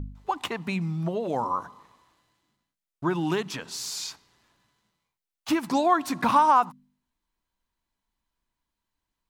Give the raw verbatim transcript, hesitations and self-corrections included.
What could be more religious? Give glory to God.